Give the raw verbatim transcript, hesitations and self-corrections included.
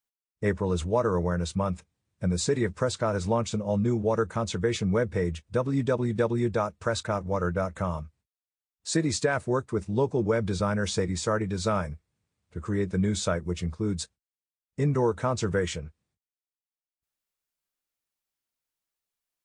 April is Water Awareness Month, and the City of Prescott has launched an all-new water conservation webpage, w w w dot prescott water dot com. City staff worked with local web designer Sadie Sardi Design to create the new site, which includes indoor conservation,